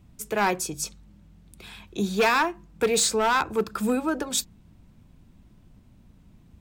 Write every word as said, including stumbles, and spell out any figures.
тратить. Я пришла вот к выводам, что